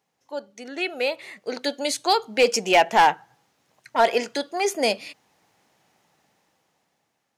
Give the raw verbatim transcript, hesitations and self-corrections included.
को दिल्ली में इल्तुतमिश को बेच दिया था और इल्तुतमिश ने